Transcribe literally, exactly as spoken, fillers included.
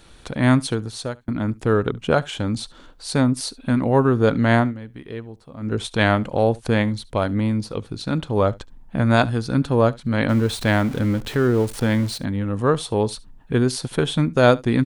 to answer the second and third objections, since, in order that man may be able to understand all things by means of his intellect, and that his intellect may understand immaterial things and universals, it is sufficient that the